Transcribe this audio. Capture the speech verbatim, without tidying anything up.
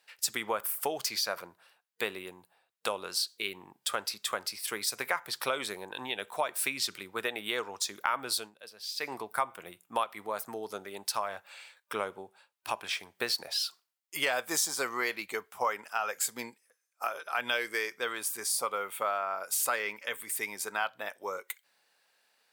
to be worth forty-seven billion dollars in twenty twenty-three. So the gap is closing, and, and you know, quite feasibly within a year or two, Amazon as a single company might be worth more than the entire global publishing business. Yeah, this is a really good point, Alex. I mean, I, I know that there is this sort of uh, saying everything is an ad network.